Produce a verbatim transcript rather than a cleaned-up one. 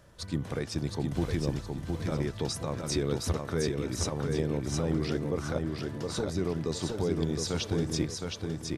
Ruským predsjednikom Putinom, da li je to stav cijele crkve ili samo njenog najjužeg vrha, s obzirom da su pojedini sveštenici